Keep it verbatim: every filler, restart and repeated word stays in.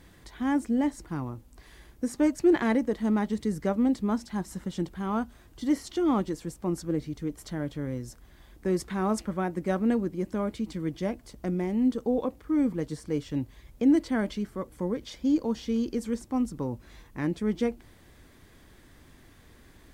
has less power. The spokesman added that Her Majesty's government must have sufficient power to discharge its responsibility to its territories. Those powers provide the governor with the authority to reject, amend or approve legislation in the territory for, for which he or she is responsible, and to reject